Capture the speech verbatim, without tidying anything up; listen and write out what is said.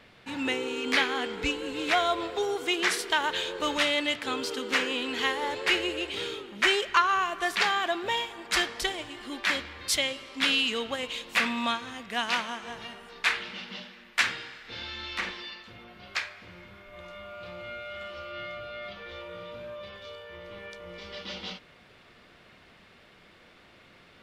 You may not be a movie star, but when it comes to being happy, we are. There's not a man today who could take me away from my God.